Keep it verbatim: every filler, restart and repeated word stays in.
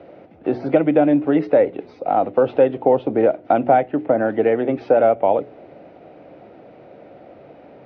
This is going to be done in three stages. Uh, the first stage, of course, will be to unpack your printer, get everything set up, all